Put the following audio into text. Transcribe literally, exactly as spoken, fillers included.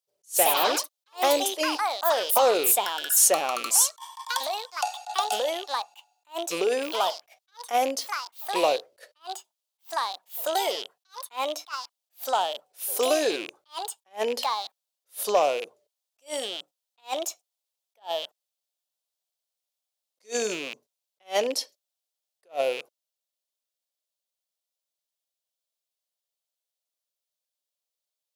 sound and the O sounds. sounds. Blue and blue and bloke. Flew and flow. Flew and flow. Goo and go. Goo and go.